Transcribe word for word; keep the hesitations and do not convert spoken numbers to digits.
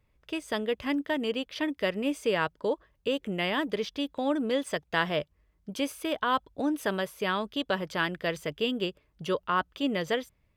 कि संगठन का निरीक्षण करने से आपको एक नया दृष्टिकोण मिल सकता है, जिससे आप उन समस्याओं की पहचान कर सकेंगे जो आपकी नज़र